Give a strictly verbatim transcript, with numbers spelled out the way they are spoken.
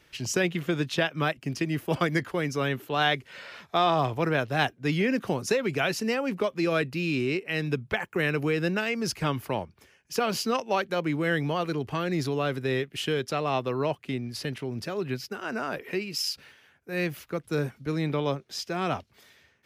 Thank you for the chat, mate. Continue flying the Queensland flag. Oh, what about that? The unicorns. There we go. So now we've got the idea and the background of where the name has come from. So it's not like they'll be wearing My Little Ponies all over their shirts, a la The Rock in Central Intelligence. No, no. He's they've got the billion dollar startup.